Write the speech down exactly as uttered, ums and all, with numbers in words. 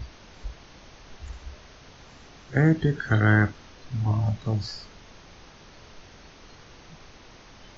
Epic rap models.